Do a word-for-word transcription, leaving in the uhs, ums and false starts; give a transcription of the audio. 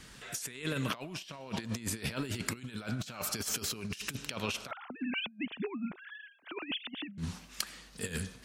Seelen rausschaut in diese herrliche grüne Landschaft, ist für so einen Stuttgarter Stadt äh,